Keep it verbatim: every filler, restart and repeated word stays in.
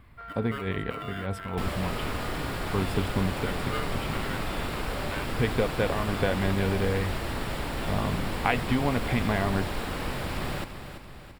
I think they got maybe asking a little bit too much for such limited execution. Picked up that Armored Batman the other day. Um, I do want to paint my Armored